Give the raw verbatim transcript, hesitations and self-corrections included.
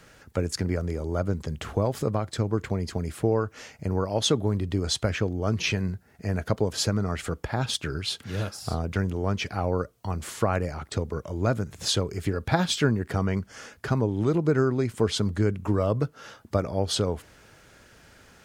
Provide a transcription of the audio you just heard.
but it's going to be on the eleventh and twelfth of October, twenty twenty-four. And we're also going to do a special luncheon and a couple of seminars for pastors yes. uh, during the lunch hour on Friday, October eleventh. So if you're a pastor and you're coming, come a little bit early for some good grub, but also